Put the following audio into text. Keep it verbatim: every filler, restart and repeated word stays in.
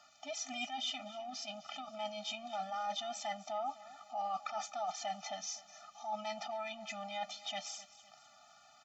These leadership roles include managing a larger center or a cluster of centers, or mentoring junior teachers.